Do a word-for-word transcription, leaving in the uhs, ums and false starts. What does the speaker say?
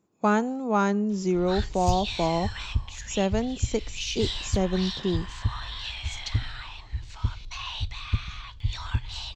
one one zero four four seven six eight seven two.